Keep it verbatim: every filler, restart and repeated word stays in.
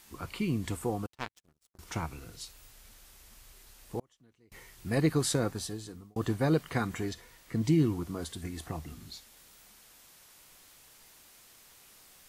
who are keen to form attachments with travellers. Fortunately, medical services in the more developed countries can deal with most of these problems.